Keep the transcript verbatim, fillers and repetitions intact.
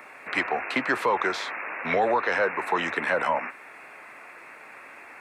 People, keep your focus. More work ahead before you can head home.